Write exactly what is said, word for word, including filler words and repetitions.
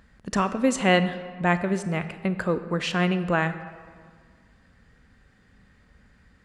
The top of his head, back of his neck, and coat were shining black.